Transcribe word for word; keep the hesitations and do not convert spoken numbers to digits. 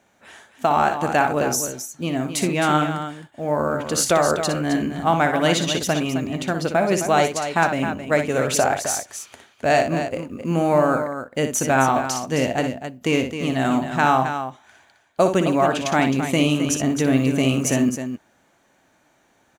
thought that that was, you know, too young or to start. And then all my relationships, I mean, in terms of, I always liked having regular sex, but more it's about the, the you know, how open you are to trying new things and doing new things and